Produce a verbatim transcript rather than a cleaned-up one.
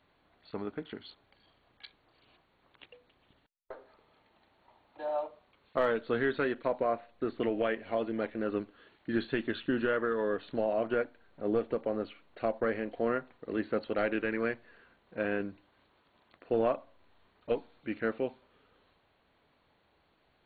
some of the pictures. No. Alright, so here's how you pop off this little white housing mechanism. You just take your screwdriver or a small object and lift up on this top right hand corner, or at least that's what I did anyway, and pull up. Oh, be careful.